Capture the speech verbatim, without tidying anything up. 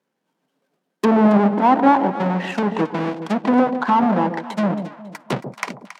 In Inghilterra è conosciuto con il titolo Come Back to Me.